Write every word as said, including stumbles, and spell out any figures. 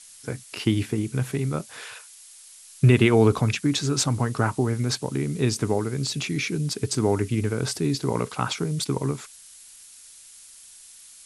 a key theme and a theme that nearly all the contributors at some point grapple with in this volume is the role of institutions. It's the role of universities, the role of classrooms, the role of